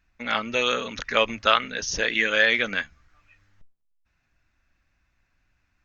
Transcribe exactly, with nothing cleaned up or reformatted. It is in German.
Anderer und glauben dann, es sei ihre eigene.